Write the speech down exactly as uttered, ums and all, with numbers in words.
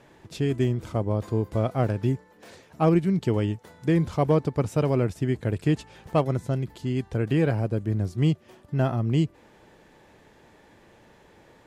چې د انتخاباتو په اړه دي. اوریدونکي وایي د انتخاباتو پر سر ولاړ شوي کړکېچ په افغانستان کې تر ډیره حده بې نظمي، ناامني